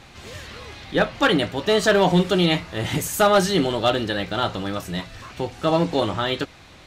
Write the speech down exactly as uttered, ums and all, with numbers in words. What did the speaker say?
やっぱりね、ポテンシャルは本当にね、えー、凄まじいものがあるんじゃないかなと思いますね。特化場向こうの範囲と、